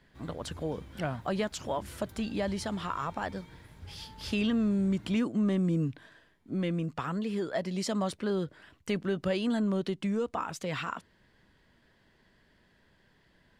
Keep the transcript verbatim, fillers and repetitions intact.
over til gråd. Ja. Og jeg tror, fordi jeg ligesom har arbejdet hele mit liv med min, med min barnlighed, er det ligesom også blevet, det er blevet på en eller anden måde det dyrebareste, jeg har.